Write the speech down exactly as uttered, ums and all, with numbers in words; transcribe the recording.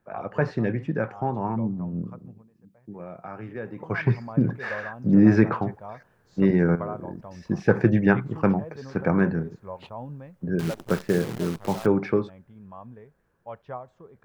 Bah, après, c'est une habitude à prendre, hein, mmh, pour, heu, arriver à décrocher des écrans et heu, c'est ça fait du bien vraiment, parce que ça permet de de passer de penser à autre chose.